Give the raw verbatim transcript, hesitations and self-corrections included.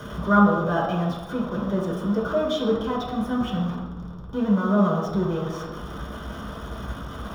grumbled about Anne's frequent visits, and declared she would catch consumption. Even Marilla was dubious.